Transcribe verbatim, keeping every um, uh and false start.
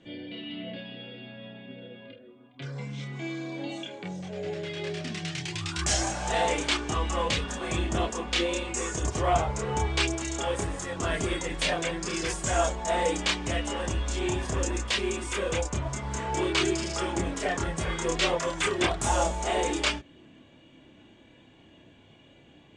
Hey, I'm rolling clean off a beam in the drop. Voices in my head, they telling me to stop. Hey, got twenty G's for the keys to them. What do you do when Captain turn your lover to a op? Hey.